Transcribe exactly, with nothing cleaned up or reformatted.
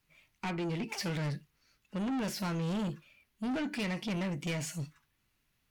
அப்படின்னு சொல்லி சொல்றாரு. ஒண்ணுமில்ல சுவாமி, உங்களுக்கு எனக்கு என்ன வித்தியாசம்?